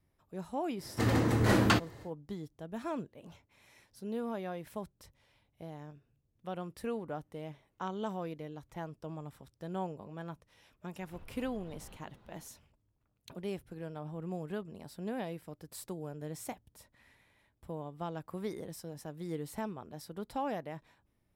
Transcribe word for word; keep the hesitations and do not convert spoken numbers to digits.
Och jag har ju sett på att byta behandling. Så nu har jag ju fått eh, vad de tror då att det, alla har ju det latent om man har fått det någon gång. Men att man kan få kronisk herpes. Och det är på grund av hormonrubbningar. Så nu har jag ju fått ett stående recept på Valacovir, så, så här virushämmande. Så då tar jag det